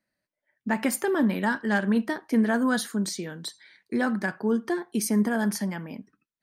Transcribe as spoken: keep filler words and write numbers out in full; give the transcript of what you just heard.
D'aquesta manera, l'ermita tindrà dues funcions: lloc de culte i centre d'ensenyament.